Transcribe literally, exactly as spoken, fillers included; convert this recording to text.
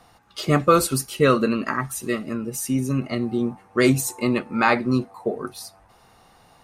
Campos was killed in an accident in the season-ending race in Magny-Cours.